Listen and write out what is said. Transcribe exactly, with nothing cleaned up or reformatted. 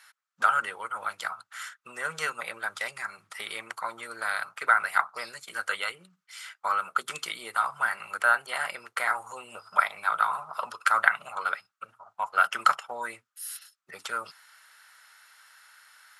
Đó là điều rất là quan trọng. Nếu như mà em làm trái ngành thì em coi như là cái bằng đại học của em nó chỉ là tờ giấy hoặc là một cái chứng chỉ gì đó mà người ta đánh giá em cao hơn một bạn nào đó ở bậc cao đẳng hoặc là bạn hoặc là trung cấp thôi, được chưa?